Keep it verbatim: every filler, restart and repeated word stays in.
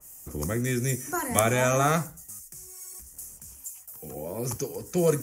Fogom megnézni. Barella. Ó, az Tor